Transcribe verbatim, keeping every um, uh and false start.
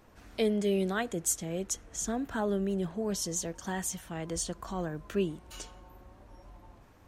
In the United States, some Palomino horses are classified as a color breed.